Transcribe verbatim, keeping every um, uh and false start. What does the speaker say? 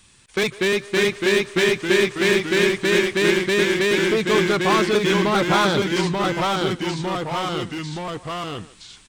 Fake, fake, fake, fake, fake, fake, fake, fake, fake, fake, fake, fake, deposit in my pants, in my pants, in my pants, in my pants.